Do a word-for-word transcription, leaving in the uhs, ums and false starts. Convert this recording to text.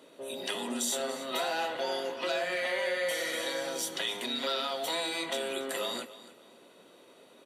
You know the sunlight won't last, making my way to the gun.